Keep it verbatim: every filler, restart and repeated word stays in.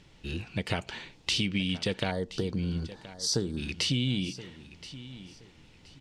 นะครับทีวีจะกลายเป็นสื่อที่